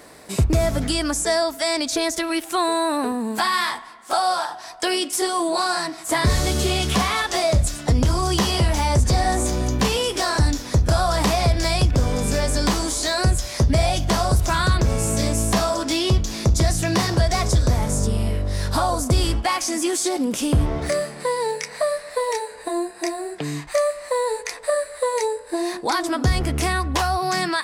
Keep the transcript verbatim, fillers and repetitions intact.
Never give myself any chance to reform. Five, four, three, two, one. Time to kick habits. A new year has just begun. Go ahead, make those resolutions. Make those promises so deep. Just remember that your last year holds deep actions you shouldn't keep. Watch my bank account grow and my